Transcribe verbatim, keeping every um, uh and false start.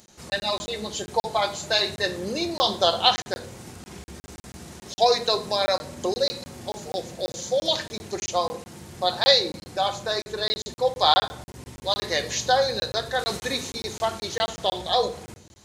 En als iemand zijn kop uitsteekt en niemand daarachter, gooit ook maar een blik of, of, of volgt die persoon. Van hé, hey, daar steekt er eens zijn kop uit, laat ik hem steunen. Dat kan op drie, vier vakjes afstand ook.